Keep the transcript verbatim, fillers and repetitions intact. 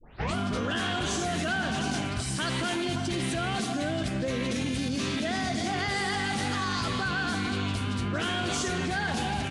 Brown sugar, how come you taste so good, baby? Yeah, yeah, Papa. Brown sugar.